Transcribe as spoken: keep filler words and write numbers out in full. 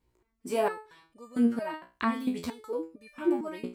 जेराव गुबुनफोरा आली बिथांखौ बिफा महरै